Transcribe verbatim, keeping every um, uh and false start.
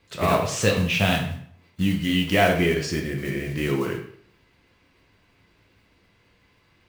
to be oh, able to sit and shine. You you got to be able to sit and, and deal with it.